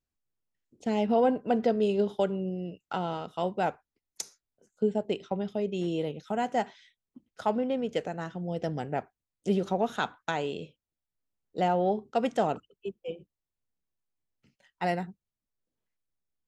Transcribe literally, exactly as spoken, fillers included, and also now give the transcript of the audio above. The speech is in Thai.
ใช่เพราะมันมันจะมีคนเอ่อเขาแบบคือสติเขาไม่ค่อยดีอะไรอย่างเงี้ยเขาน่าจะเขาไม่ได้มีเจตนาขโมยแต่เหมือนแบบอยู่ๆเขาก็ขับไปแล้วก็ไปจอดที่อะไรนะ